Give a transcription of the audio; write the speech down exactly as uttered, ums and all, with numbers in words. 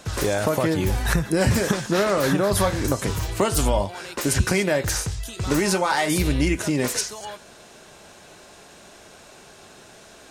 Yeah, fucking, fuck you. no, no, no. You know what's fucking... Okay, first of all, this Kleenex... The reason why I even need a Kleenex...